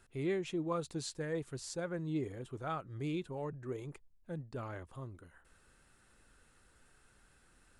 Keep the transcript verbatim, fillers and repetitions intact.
Here she was to stay for seven years without meat or drink, and die of hunger.